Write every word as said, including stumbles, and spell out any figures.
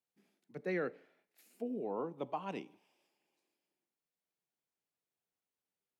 but they are for the body.